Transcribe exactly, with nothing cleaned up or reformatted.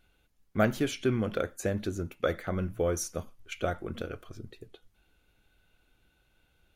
Manche Stimmen und Akzente sind bei Common Voice noch stark unterrepräsentiert.